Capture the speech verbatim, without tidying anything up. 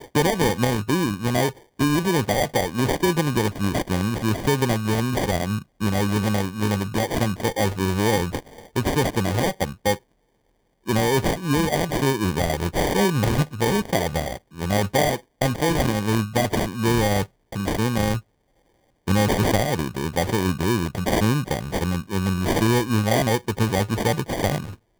whatever it may be, you know, even without that, you're still gonna get a few skins, you're still gonna win some, you know, you're gonna, you're gonna get some as rewards. It's just gonna happen, but, you know, it's, you're absolutely right, it's so neat, very sad that, you know, but, unfortunately, that's what we're a consumer, you know, society, dude, that's what we do, we consume things, and, and when you see it, you want it, because like you said, it's fun.